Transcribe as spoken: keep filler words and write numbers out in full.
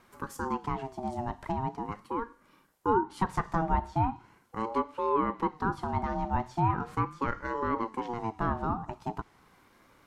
Pour s'en écart, j'utilise le mode priorité ouverture. Ou sur certains boîtiers, euh, depuis euh, peu de temps sur mes derniers boîtiers, en fait, il y a un mode que je n'avais pas avant et qui est